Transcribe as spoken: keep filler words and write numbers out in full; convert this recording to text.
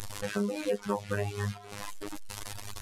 Trije trochbringe.